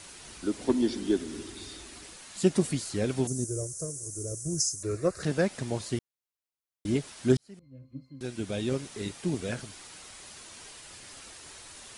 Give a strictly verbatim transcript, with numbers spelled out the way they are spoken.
le premier juillet deux mille dix. C'est officiel, vous venez de l'entendre de la bouche de notre évêque, Monseigneur. Le séminaire diocésain de Bayonne est ouvert